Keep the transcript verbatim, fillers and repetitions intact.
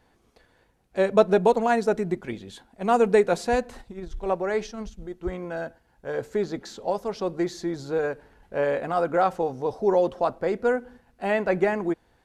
Uh, but the bottom line is that it decreases. Another data set is collaborations between uh, uh, physics authors. So this is uh, uh, another graph of uh, who wrote what paper. And again, we